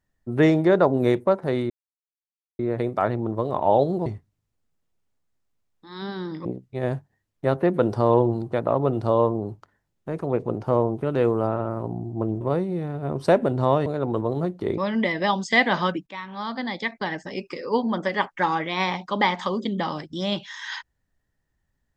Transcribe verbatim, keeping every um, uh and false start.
Riêng với đồng nghiệp á, thì, thì hiện tại thì mình vẫn ổn. Ừ. Nha. Giao tiếp bình thường, trao đổi bình thường, thấy công việc bình thường, chứ đều là mình với uh, sếp mình thôi, nghĩa là mình vẫn nói chuyện. Vấn đề với ông sếp là hơi bị căng á, cái này chắc là phải kiểu mình phải rạch ròi ra có ba thứ trên đời nha.